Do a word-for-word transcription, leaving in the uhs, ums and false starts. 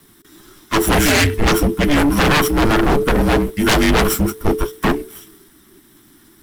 Afegir les opinions de les Guadalupe i de diversos protestants.